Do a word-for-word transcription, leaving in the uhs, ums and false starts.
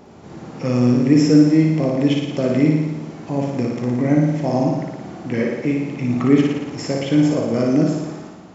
A recently published study of the program found that it increased perceptions of wellness